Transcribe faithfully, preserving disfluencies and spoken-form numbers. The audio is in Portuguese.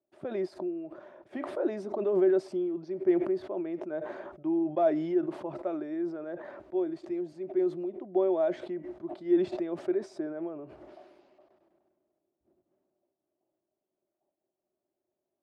Feliz com, fico feliz quando eu vejo assim o desempenho, principalmente, né, do Bahia, do Fortaleza, né? Pô, eles têm uns desempenhos muito bons, eu acho, que pro que eles têm a oferecer, né, mano?